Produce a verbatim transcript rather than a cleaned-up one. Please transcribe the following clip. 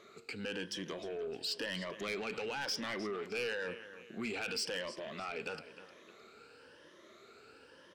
committed to the whole staying up late. Like the last night we were there, we had to stay up all night. That